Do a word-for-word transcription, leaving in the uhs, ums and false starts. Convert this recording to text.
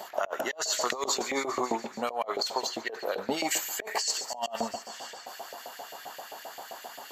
Uh, yes, for those of you who know I was supposed to get a knee fixed on